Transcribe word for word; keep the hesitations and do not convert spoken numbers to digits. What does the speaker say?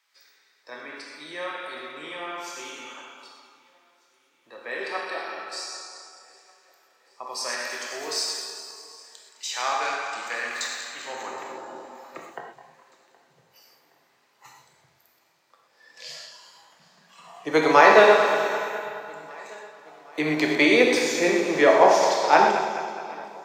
damit ihr in mir Frieden habt. In der Welt habt ihr Angst, aber seid getrost, ich habe die Welt überwunden. Liebe Gemeinde, im Gebet finden wir oft Antworten